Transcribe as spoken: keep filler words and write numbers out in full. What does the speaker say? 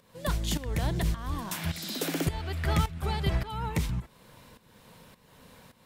Not short on ash. Debit card, credit card.